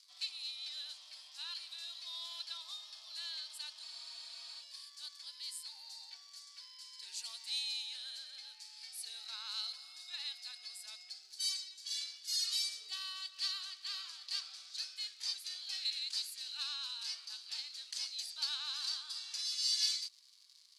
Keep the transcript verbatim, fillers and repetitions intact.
arriveront dans leurs atours. Notre maison, toute gentille, sera ouverte à nos amours. Ta ta ta ta, je t'épouserai, tu seras la reine de mon histoire.